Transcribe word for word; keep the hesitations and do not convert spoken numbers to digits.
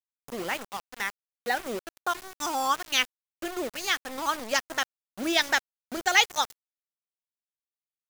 หนูไล่หนูออกใช่ไหมแล้วหนูต้องง้อมันไงคือหนูไม่อยากจะง้อหนูอยากจะแบบเวียงแบบมึงจะไล่ออก